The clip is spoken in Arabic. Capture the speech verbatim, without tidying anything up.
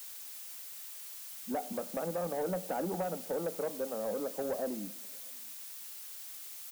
لا ما اسمعني بقى، انا هقول لك تعليق وبقى انا مش هقول لك رد، انا هقول لك هو قال ايه.